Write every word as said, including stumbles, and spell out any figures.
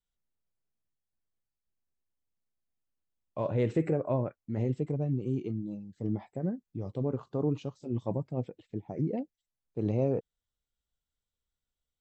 اه هي الفكره، اه ما هي الفكره بقى ان ايه، ان في المحكمه يعتبر اختاروا الشخص اللي خبطها في في الحقيقه، في اللي هي